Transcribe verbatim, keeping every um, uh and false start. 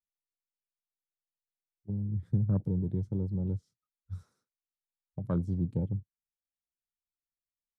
Mm, aprenderías a las malas a falsificar.